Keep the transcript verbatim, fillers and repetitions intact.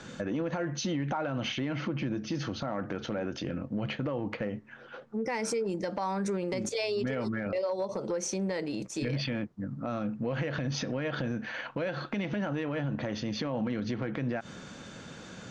因为它是基于大量的实验数据的基础上而得出来的结论，我觉得 OK。很感谢你的帮助，你的建议真的给了我很多新的理解。行行行，嗯，我也很我也很我也跟你分享这些，我也很开心，希望我们有机会更加。